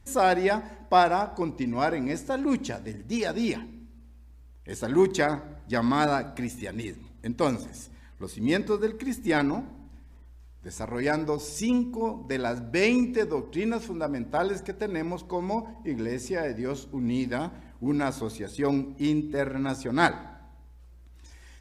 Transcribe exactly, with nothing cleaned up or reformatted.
necesaria para continuar en esta lucha del día a día, esa lucha llamada cristianismo. Entonces, los cimientos del cristiano, desarrollando cinco de las veinte doctrinas fundamentales que tenemos como Iglesia de Dios Unida, una asociación internacional.